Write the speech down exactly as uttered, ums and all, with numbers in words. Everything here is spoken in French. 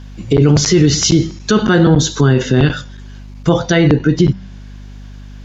et lancé le site top annonce point f r, portail de petite